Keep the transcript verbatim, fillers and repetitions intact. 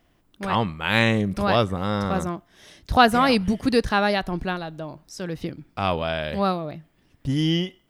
Quand ouais. même, trois ouais, ans. Trois ans. Trois ans yeah. et beaucoup de travail à temps plein là-dedans, sur le film. Ah ouais? Ouais, ouais, ouais. Puis,